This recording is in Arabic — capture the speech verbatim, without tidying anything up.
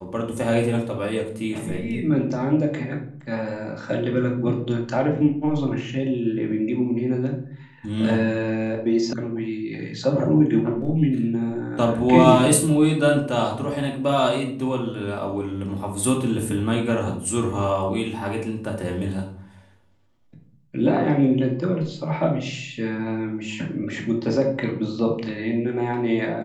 برضه في حاجات هناك طبيعية كتير، في، فاهمني؟ ما انت عندك هناك، آه، خلي بالك برضو، انت عارف معظم الشاي اللي بنجيبه من هنا ده، مم. آه بيسافروا بيسافروا ويجيبوه من طب آه كينيا. واسمه ايه ده؟ انت هتروح هناك بقى، ايه الدول او المحافظات اللي في النيجر هتزورها، او ايه الحاجات اللي انت هتعملها؟ لا يعني الدول الصراحة مش آه مش مش متذكر بالظبط، لأن أنا يعني